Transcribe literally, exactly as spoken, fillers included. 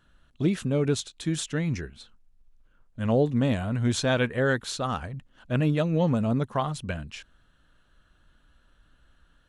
Leif noticed two strangers, an old man who sat at Eric's side and a young woman on the crossbench.